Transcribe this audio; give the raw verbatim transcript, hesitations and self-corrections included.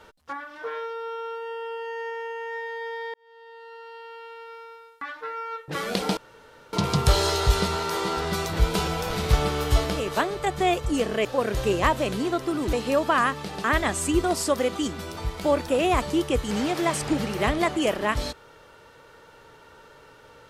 Levántate y re, porque ha venido tu luz de Jehová, ha nacido sobre ti. Porque he aquí que tinieblas cubrirán la tierra,